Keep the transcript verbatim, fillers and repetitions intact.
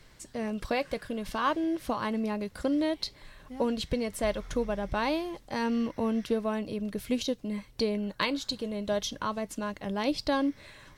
Ähm, Projekt Der Grüne Faden, vor einem Jahr gegründet. Ja. Und ich bin jetzt seit Oktober dabei. Ähm, und wir wollen eben Geflüchteten den Einstieg in den deutschen Arbeitsmarkt erleichtern